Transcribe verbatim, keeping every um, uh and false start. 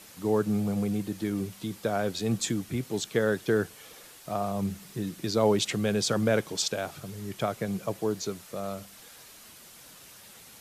Gordon, when we need to do deep dives into people's character, um, is, is always tremendous. Our medical staff, I mean, you're talking upwards of uh,